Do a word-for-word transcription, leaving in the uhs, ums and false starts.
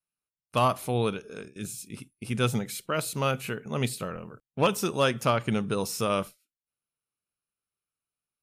thoughtful. It is he, he doesn't express much. Or let me start over. What's it like talking to Bill Suff?